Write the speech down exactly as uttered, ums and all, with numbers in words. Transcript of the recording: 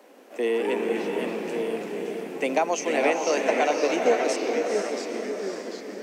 en, en que tengamos un evento de estas características.